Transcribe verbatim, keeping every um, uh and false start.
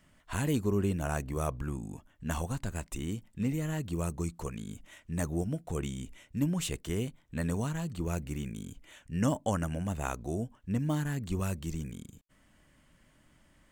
Harĩa igũrũ rĩna rangi wa blue, naho gatagatĩ nĩ rĩa rangi wa ngoikoni, naguo mũkori nĩ mũceke na nĩ wa rangi wa ngirini, no onamo mathangũ nĩ ma rangi wa ngirini.